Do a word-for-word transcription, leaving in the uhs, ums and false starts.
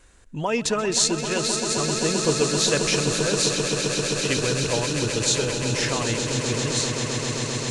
Might I suggest something for the reception first? She went on with a certain shy eagerness.